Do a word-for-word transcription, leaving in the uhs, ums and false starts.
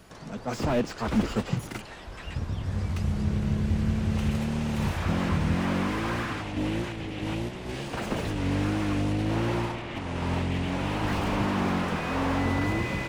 Das war jetzt gerade ein Trip.